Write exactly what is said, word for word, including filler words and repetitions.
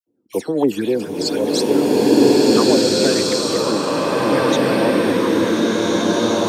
Before we get into this episode, I want to thank